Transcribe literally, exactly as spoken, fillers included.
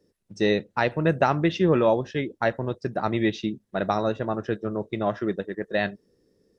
যে আইফোনের দাম বেশি হলো, অবশ্যই আইফোন হচ্ছে দামি বেশি, মানে বাংলাদেশের মানুষের জন্য কিনা অসুবিধা, সেক্ষেত্রে